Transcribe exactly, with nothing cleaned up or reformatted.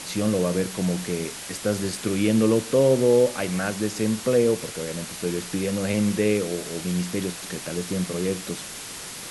lo va a ver como que estás destruyéndolo todo, hay más desempleo, porque obviamente estoy despidiendo gente o, o ministerios que tal vez tienen proyectos